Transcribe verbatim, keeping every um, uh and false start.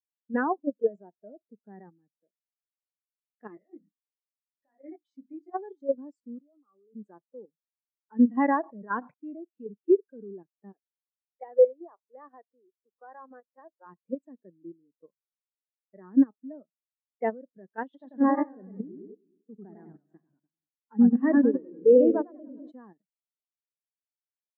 नाव घेतलं जातं तुकारामाचं. कारण कारण क्षितिजावर जेव्हा सूर्य मावळून जातो, अंधारात रातकिडे किरकिर करू लागतात, त्यावेळी आपल्या हाती तुकारामाच्या गाथेचा कंदील येतो. रान आपलं, त्यावर प्रकाश टाकणारा कंदील तुकारामाचा. अंधार वेळेवाकडे विचार